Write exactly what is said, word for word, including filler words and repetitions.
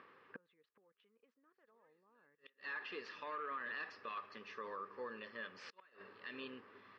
Gozier's fortune is not at all large. It actually is harder on an Xbox controller, according to him. Slightly. I mean,